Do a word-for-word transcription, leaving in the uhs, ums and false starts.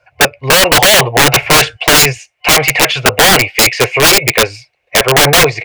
But lo and behold, one of the first plays, times he touches the ball, he fakes a three because everyone knows